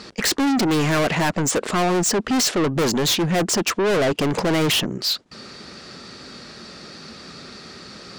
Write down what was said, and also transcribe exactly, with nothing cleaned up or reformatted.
Explain to me how it happens that following so peaceful a business you had such warlike inclinations.